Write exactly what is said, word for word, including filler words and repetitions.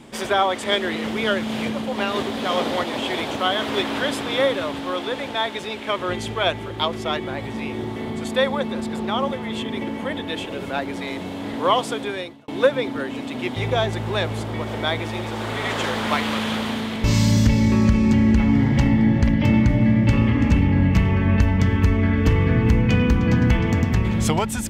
This is Alex Henry, and we are in beautiful Malibu, California, shooting triathlete Chris Lieto for a Living magazine cover and spread for Outside Magazine. So stay with us, because not only are we shooting the print edition of the magazine, we're also doing a living version to give you guys a glimpse of what the magazines of the future might look like. So what's this